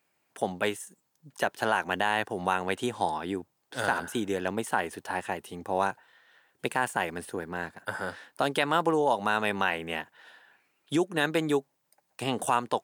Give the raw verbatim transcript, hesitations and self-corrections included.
ผมไปจับฉลากมาได้ผมวางไว้ที่หออยู่ สามสี่ เดือนแล้วไม่ใส่สุดท้ายขายทิ้งเพราะว่าไม่กล้าใส่มันสวยมากอ่ะ uh-huh. ตอนแกมมาบลูออกมาใหม่ๆเนี่ยยุคนั้นเป็นยุคแห่งความตก